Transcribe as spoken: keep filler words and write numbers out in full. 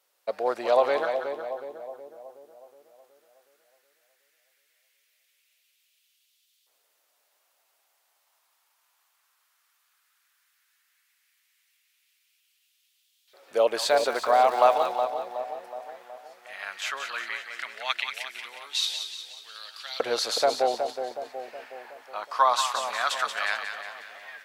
Aboard the elevator? They'll descend to the ground level. And shortly come walking through the doors where a crowd has assembled across from the Astrovan.